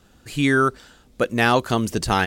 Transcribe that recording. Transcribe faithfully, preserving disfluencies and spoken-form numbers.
here, but now comes the time